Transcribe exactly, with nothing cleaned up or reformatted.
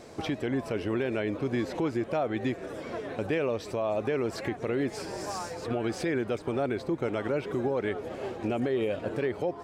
Učiteljica življenja in tudi skozi ta vidik delavstva, delavskih pravic smo veseli, da smo danes tukaj na Graški gori na meji treh občin.